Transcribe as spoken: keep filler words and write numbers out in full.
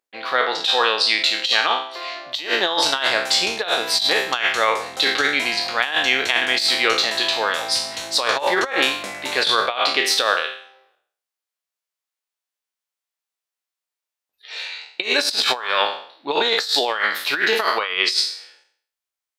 Incredible Tutorials YouTube channel. Jim Mills and I have teamed up with Smith Micro to bring you these brand new Anime Studio ten tutorials. So I hope you're ready, because we're about to get started. In this tutorial, we'll be exploring three different ways